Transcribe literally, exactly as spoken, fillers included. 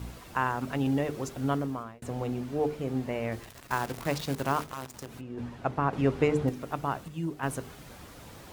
um, and you know it was anonymized, and when you walk in there, uh, the questions that are asked of you about your business, but about you as a